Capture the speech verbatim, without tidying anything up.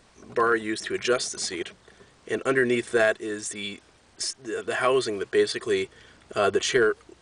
bar used to adjust the seat, and underneath that is the the, the housing that basically uh, the chair